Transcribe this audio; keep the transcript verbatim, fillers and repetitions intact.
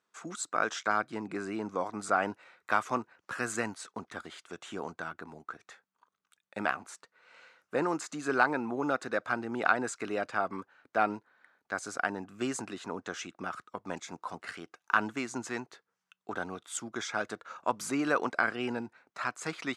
Fußballstadien gesehen worden sein, gar von Präsenzunterricht wird hier und da gemunkelt. Im Ernst, wenn uns diese langen Monate der Pandemie eines gelehrt haben, dann, dass es einen wesentlichen Unterschied macht, ob Menschen konkret anwesend sind oder nur zugeschaltet, ob Seele und Arenen tatsächlich